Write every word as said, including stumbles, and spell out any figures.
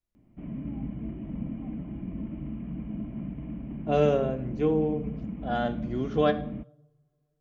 呃，你就呃，比如说。